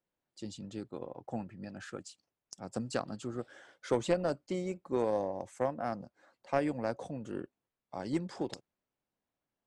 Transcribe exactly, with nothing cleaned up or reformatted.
进行这个控制平面的设计啊。怎么讲呢？就是首先呢，第一个 front end 它用来控制啊 input